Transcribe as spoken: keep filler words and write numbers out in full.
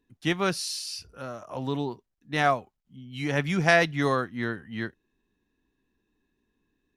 give us uh, a little now. You have you had your your your